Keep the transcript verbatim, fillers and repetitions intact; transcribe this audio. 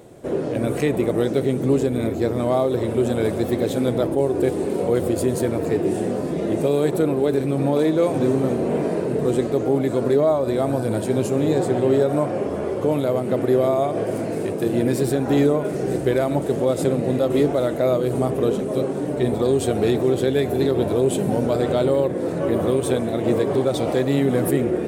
Energética, proyectos que incluyen energías renovables, que incluyen electrificación del transporte o eficiencia energética. Y todo esto en Uruguay teniendo un modelo de un, un proyecto público-privado, digamos, de Naciones Unidas, el gobierno con la banca privada, este, y en ese sentido esperamos que pueda ser un puntapié para cada vez más proyectos que introducen vehículos eléctricos, que introducen bombas de calor, que introducen arquitectura sostenible, en fin.